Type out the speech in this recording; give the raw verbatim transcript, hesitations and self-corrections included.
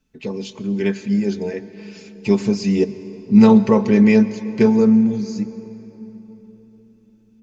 aquelas coreografias, não é? Que ele fazia, não propriamente pela música.